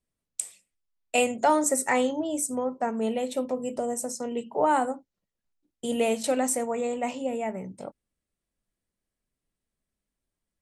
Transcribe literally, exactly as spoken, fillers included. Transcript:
Entonces ahí mismo también le echo un poquito de sazón licuado y le echo la cebolla y el ají ahí adentro.